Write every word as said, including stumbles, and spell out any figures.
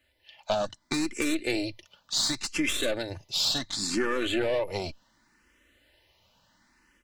at eight eight eight, six two seven, six zero zero eight.